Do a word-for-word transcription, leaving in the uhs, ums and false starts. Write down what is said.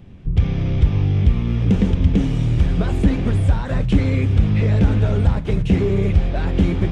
My secret side I keep hid under lock and key. I keep it